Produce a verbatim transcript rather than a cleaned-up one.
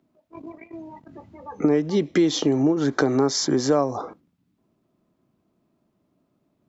найди песню музыка нас связала